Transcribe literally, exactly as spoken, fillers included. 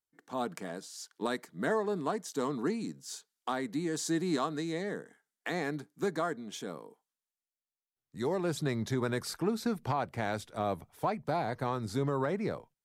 podcasts like Marilyn Lightstone Reads, Idea City on the Air, and The Garden Show. You're listening to an exclusive podcast of Fight Back on Zoomer Radio,